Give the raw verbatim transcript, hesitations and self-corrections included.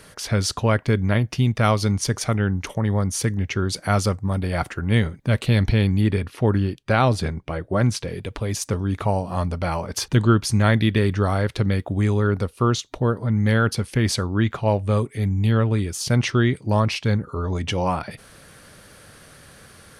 has collected nineteen thousand six hundred twenty-one signatures as of Monday afternoon. That campaign needed forty-eight thousand by Wednesday to place the recall on the ballots. The group's ninety-day drive to make Wheeler the first Portland mayor to face a recall vote in nearly a century launched in early July.